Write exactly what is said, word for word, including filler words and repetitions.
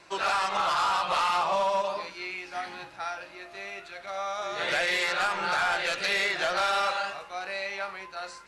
महाबाहो धार्यते जगत् धार्यते जगत् अपरेयमितस्त